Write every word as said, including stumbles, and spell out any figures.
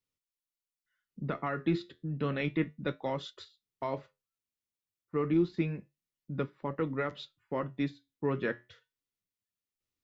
The artist donated the costs of producing the photographs for this project.